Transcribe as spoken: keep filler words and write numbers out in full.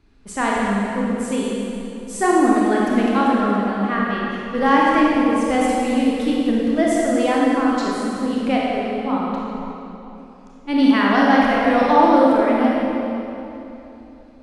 Aside from the food and sleep, some women like to make other women unhappy, but I think it is best for you to keep them blissfully unconscious until you get what you want. Anyhow, I like that girl all over, and I